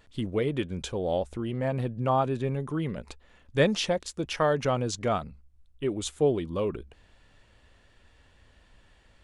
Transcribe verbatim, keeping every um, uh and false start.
He waited until all three men had nodded in agreement, then checked the charge on his gun. It was fully loaded.